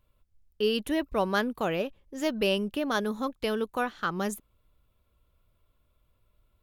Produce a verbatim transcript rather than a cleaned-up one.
এইটোৱে প্ৰমাণ কৰে যে বেংকে মানুহক তেওঁলোকৰ সামাজিক